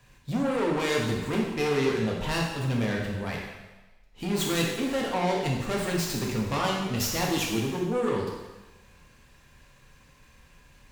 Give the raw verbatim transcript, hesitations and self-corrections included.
You are aware of the great barrier in the path of an American writer. He is read, if at all, in preference to the combined and established wit of the world.